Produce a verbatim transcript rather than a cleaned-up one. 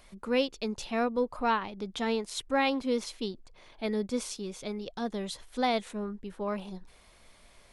great and terrible cry, the giant sprang to his feet, and Odysseus and the others fled from before him.